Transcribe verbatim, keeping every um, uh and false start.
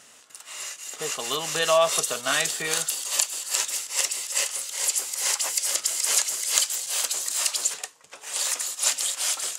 Take a little bit off with the knife here.